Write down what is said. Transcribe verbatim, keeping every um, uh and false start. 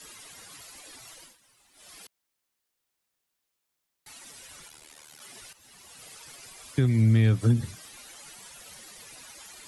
Que medo.